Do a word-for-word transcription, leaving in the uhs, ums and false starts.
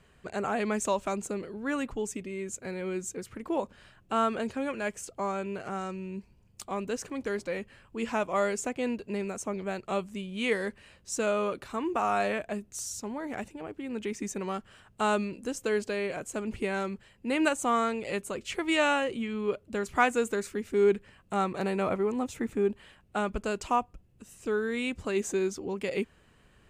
And I myself found some really cool C Ds, and it was it was pretty cool. Um, and coming up next on um, on this coming Thursday, we have our second Name That Song event of the year. So come by. It's somewhere, I think it might be in the J C Cinema, um, this Thursday at seven p.m. Name that song. It's like trivia. You There's prizes, there's free food, um, and I know everyone loves free food, uh, but the top three places will get a